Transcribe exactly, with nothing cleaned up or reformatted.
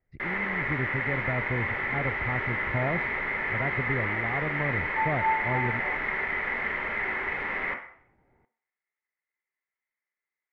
It's easy to forget about those out-of-pocket costs. Well, that could be a lot of money. But are you